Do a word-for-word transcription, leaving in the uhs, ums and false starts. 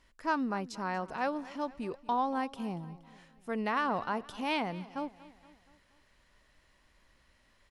Come, my child, I will help you all I can, for now I can help you.